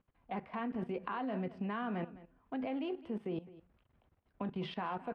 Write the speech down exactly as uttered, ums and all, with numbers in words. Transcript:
Er kannte sie alle mit Namen und er liebte sie. Und die Schafe